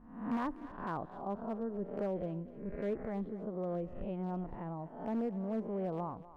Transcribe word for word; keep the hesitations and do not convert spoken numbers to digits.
Half the house, all covered with gilding, with great branches of lilies painted on the panels, thundered noisily along.